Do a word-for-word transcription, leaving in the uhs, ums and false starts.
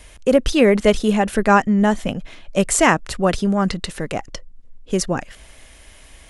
It appeared that he had forgotten nothing except what he wanted to forget: his wife.